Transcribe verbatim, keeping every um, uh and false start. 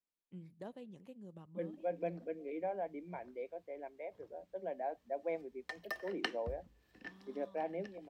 Ừm, đối với những cái người mà mới. Mình mình mình mình nghĩ đó là điểm mạnh để có thể làm dev được á, tức là đã đã quen với việc phân tích số liệu rồi á. Thì thật ra À. nếu như mà